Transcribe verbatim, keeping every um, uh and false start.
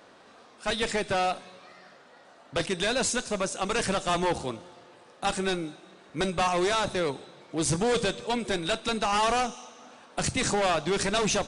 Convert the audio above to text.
خي خيتا بلكي لا سلقت بس أمريخ رقاموخن أخنن من بعوياته وزبوطة أمتن لتلند عارة اختي خوا دوي خنوشة